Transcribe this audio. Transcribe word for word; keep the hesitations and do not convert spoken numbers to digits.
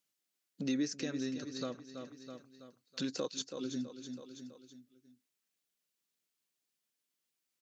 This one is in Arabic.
دي بيس كام دي انت بتلعب؟ قلت لي تسعتاشر